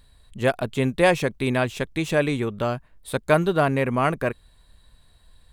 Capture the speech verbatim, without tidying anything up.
ਜਾਂ ਅਚਿੰਤਿਆ ਸ਼ਕਤੀ ਨਾਲ ਸ਼ਕਤੀਸ਼ਾਲੀ ਯੋਧਾ ਸਕੰਦ ਦਾ ਨਿਰਮਾਣ ਕਰ